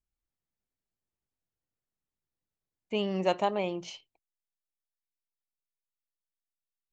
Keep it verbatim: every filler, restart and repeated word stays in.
Sim, exatamente.